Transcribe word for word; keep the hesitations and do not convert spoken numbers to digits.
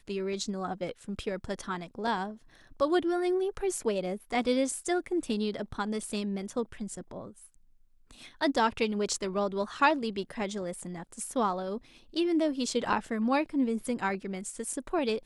the original of it from pure platonic love, but would willingly persuade us that it is still continued upon the same mental principles. A doctrine which the world will hardly be credulous enough to swallow, even though he should offer more convincing arguments to support it